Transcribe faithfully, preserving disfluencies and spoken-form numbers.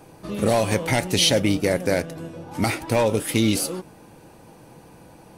راه پرت شبی گردد مهتاب خیز